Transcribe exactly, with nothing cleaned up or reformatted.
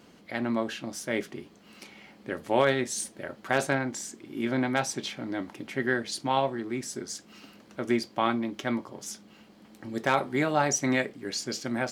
and emotional safety. Their voice, their presence, even a message from them can trigger small releases of these bonding chemicals. And without realizing it, your system has